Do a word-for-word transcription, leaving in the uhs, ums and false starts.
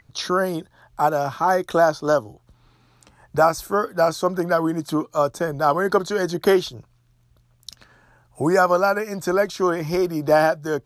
trained at a high-class level. That's for, that's something that we need to attend. Now, when it comes to education, we have a lot of intellectuals in Haiti that have the